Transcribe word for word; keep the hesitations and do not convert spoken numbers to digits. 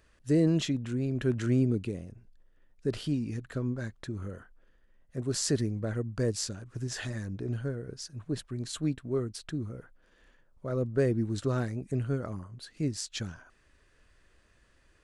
Then she dreamed her dream again, that he had come back to her, and was sitting by her bedside with his hand in hers and whispering sweet words to her, while a baby was lying in her arms, his child.